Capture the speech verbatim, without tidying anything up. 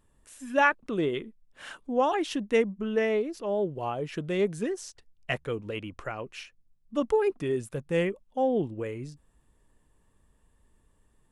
Exactly. Why should they blaze, or why should they exist? Echoed Lady Prouch. The point is that they always